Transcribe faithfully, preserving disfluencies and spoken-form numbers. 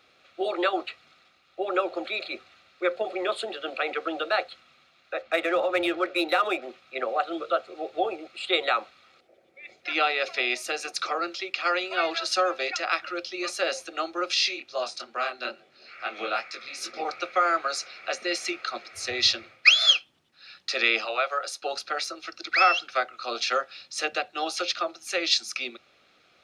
worn out, worn out completely. We're pumping nuts into them trying to bring them back. I, I don't know how many of them would be in lamb even, you know, wasn't that won't stay in lamb. The I F A says it's currently carrying out a survey to accurately assess the number of sheep lost in Brandon and will actively support the farmers as they seek compensation. Today, however, a spokesperson for the Department of Agriculture said that no such compensation scheme